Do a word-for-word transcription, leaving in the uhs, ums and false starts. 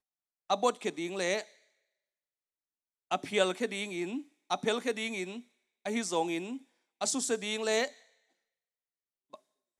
อบดแค่ดิ้งเละอเพียลแค่ดิ้งอินอเพียลแค่ดิ้งอินอหิจงอินอสุเสดิ้งเละ